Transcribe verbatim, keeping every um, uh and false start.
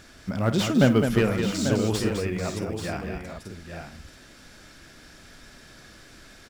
And I just, I just remember, remember feeling exhausted leading up to the game.